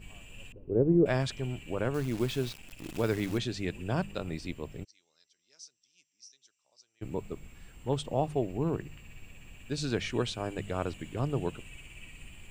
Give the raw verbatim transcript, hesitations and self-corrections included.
Whatever you ask him, whatever he wishes, whether he wishes he had not done these evil things, he will answer, yes, indeed, these things are causing me the most awful worry. This is a sure sign that God has begun the work of